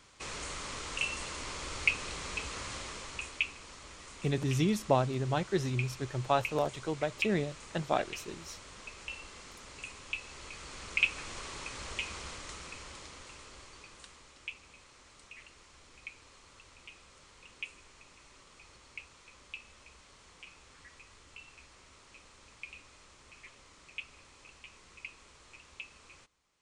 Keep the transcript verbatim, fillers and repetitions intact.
In a diseased body, the microzymas become pathological bacteria and viruses.